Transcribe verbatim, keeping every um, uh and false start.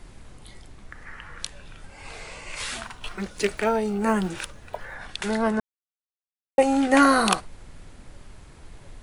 めっちゃかわいいな。かわいいな。